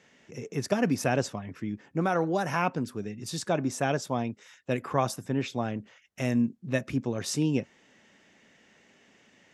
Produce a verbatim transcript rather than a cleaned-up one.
It's got to be satisfying for you, no matter what happens with it. It's just got to be satisfying that it crossed the finish line and that people are seeing it.